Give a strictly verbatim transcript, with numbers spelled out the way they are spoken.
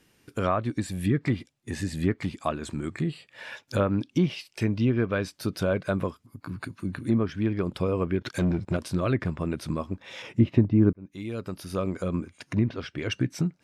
Radio ist wirklich, es ist wirklich alles möglich. Ähm, ich tendiere, weil es zurzeit einfach immer schwieriger und teurer wird, eine nationale Kampagne zu machen. Ich tendiere dann eher dann zu sagen, ähm, nehmt aus Speerspitzen.